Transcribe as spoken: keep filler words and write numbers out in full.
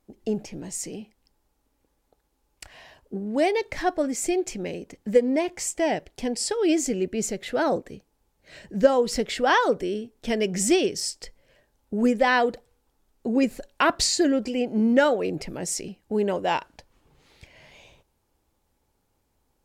intimacy. When a couple is intimate, the next step can so easily be sexuality, though sexuality can exist without, with absolutely no intimacy. We know that.